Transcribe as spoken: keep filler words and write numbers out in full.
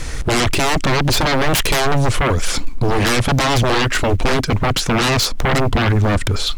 When we count the opposite of Welsh King of the Fourth, only half a day's march from the point at which the last supporting party left us.